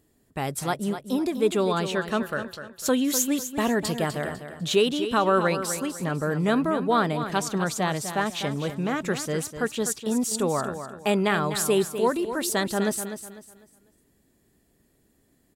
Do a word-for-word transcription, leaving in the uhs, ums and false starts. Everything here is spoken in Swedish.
Beds let you individualize your comfort, so you sleep better together. J D Power ranks Sleep Number number one in customer satisfaction with mattresses purchased in-store. And now, save forty percent on the...